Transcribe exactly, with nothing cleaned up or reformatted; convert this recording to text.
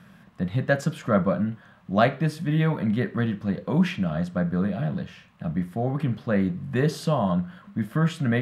then hit that subscribe button, like this video, and get ready to play Ocean Eyes by Billie Eilish. Now before we can play this song, we first need to make